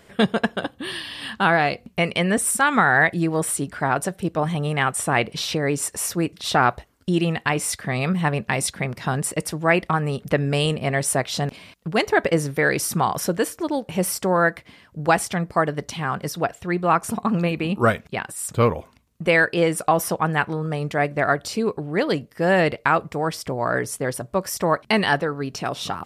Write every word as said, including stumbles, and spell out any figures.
All right. And in the summer, you will see crowds of people hanging outside Sherry's Sweet Shop, eating ice cream, having ice cream cones. It's right on the, the main intersection. Winthrop is very small. So this little historic western part of the town is what, three blocks long maybe? Right. Yes. Total. There is also on that little main drag, there are two really good outdoor stores. There's a bookstore and other retail shops.